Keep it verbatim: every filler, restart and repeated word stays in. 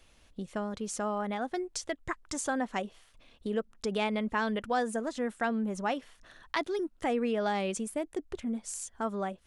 He thought he saw an elephant that practised on a fife. He looked again and found it was a letter from his wife. At length I realize, he said, the bitterness of life.